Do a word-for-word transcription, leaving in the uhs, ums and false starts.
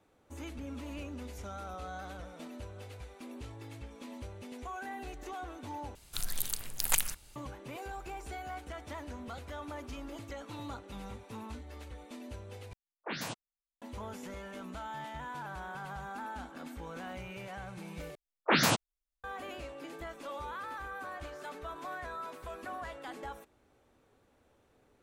Zidi mbinu sawa. Ole litwa mguu. Nilogeze la tatanu mpaka maji mitema. Pozele mbaya. Furahia mie. Pita soa. Lisapa moyo. Funue kadafu.